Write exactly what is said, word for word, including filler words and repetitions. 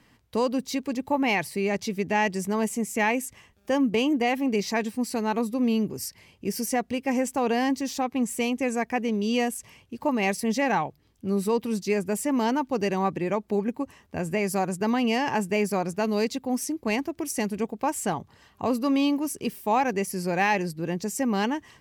Todo tipo de comércio e atividades não essenciais também devem deixar de funcionar aos domingos. Isso se aplica a restaurantes, shopping centers, academias e comércio em geral. Nos outros dias da semana, poderão abrir ao público das dez horas da manhã às dez horas da noite com cinquenta por cento de ocupação. Aos domingos e fora desses horários durante a semana,